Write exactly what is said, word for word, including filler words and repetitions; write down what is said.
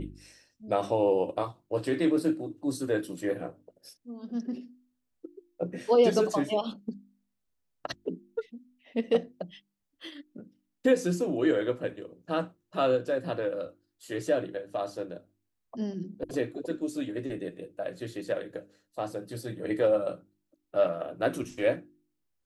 然后啊，我绝对不是故故事的主角哈，嗯，我有个朋就是其实友，确实是我有一个朋友，他他的在他的学校里面发生的，嗯而且这故事有一点点年代，就学校有一个发生，就是有一个呃男主角，